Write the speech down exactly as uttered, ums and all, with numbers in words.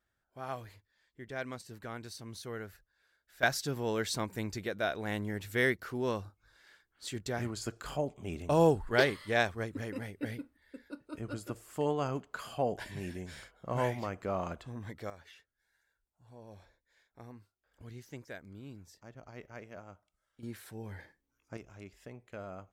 Wow, your dad must have gone to some sort of festival or something to get that lanyard. Very cool. It's your dad. It was the cult meeting. Oh, right. Yeah, right, right, right, right. It was the full-out cult meeting. Oh, right. My God. Oh, my gosh. Oh, um, what do you think that means? I, I, I, uh... E four. I, I think, uh...